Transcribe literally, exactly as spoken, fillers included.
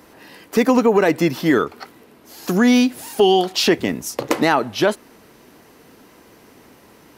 Take a look at what I did here. Three full chickens. Now, just